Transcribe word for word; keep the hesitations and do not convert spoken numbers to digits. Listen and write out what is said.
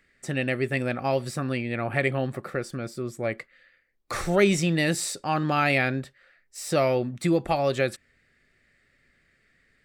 and everything. And then all of a sudden, you know, heading home for Christmas, it was like craziness on my end. So do apologize.